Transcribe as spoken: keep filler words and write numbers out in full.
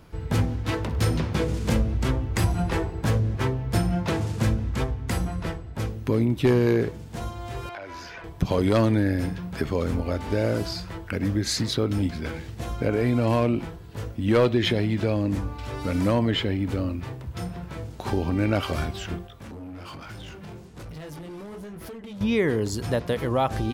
با اینکه از پایان دفاع مقدس قریب سی سال میگذره، در این حال یاد شهیدان و نام شهیدان کهنه نخواهد شد. It has been more than thirty years that the Iraqi